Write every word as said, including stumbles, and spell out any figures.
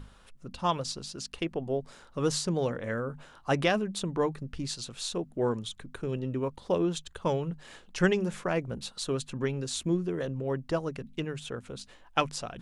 The Thomisus is capable of a similar error. I gathered some broken pieces of silkworm's cocoon into a closed cone, turning the fragments so as to bring the smoother and more delicate inner surface outside.